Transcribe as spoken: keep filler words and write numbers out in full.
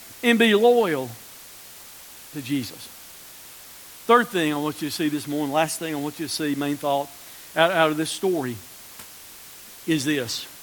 and be loyal to Jesus. Third thing I want you to see this morning, last thing I want you to see, main thought out, out of this story is this.